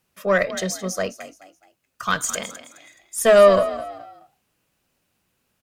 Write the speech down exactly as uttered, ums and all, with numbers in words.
before it just was like constant. So